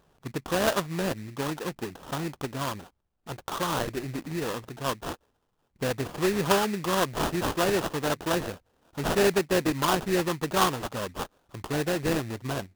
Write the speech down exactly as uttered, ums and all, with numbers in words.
with the prayer of men going upward side to God, and cried in the ear of the gods, There be three home gods who slay us for their pleasure, and say that they be mightier than Pegāna's gods, and play their game with men.